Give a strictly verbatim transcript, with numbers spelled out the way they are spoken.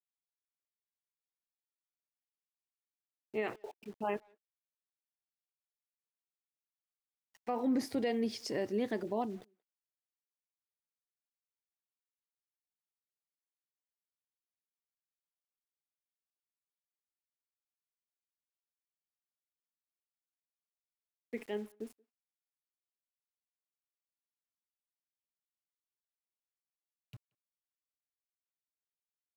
Ja, total. Warum bist du denn nicht, äh, Lehrer geworden? Begrenzt bist.